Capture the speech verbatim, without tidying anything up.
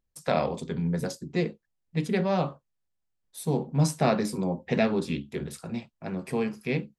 スターをとても目指してて、できれば、そう、マスターでそのペダゴジーっていうんですかね、あの教育系